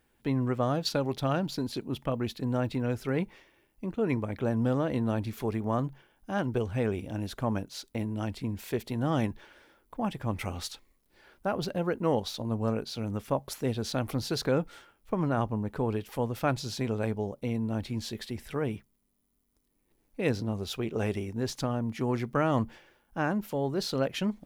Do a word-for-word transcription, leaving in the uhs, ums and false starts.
been revived several times since it was published in nineteen oh three, including by Glenn Miller in nineteen forty-one and Bill Haley and his Comets in nineteen fifty-nine. Quite a contrast. That was Everett Norse on the Wurlitzer and the Fox Theatre San Francisco from an album recorded for the Fantasy label in nineteen sixty-three. Here's another sweet lady, this time Georgia Brown, and for this selection